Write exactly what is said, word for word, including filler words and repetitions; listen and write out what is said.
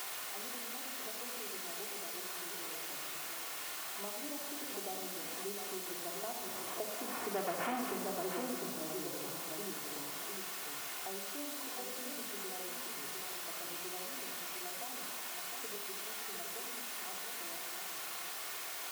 Могли раскрыть по дороге людскую безопасность, тащить себя ботинки, запасные технологии. А еще хотели бы говорить, пока мы говорили, ногами, чтобы присутствовать на том,